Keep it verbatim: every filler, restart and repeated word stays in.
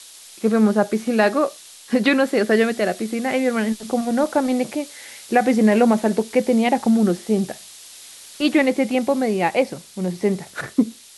que fuimos a Piscilago, yo no sé, o sea, yo metí a la piscina y mi hermana dijo, como no, camine que la piscina lo más alto que tenía era como unos sesenta. Y yo en ese tiempo medía eso, unos sesenta.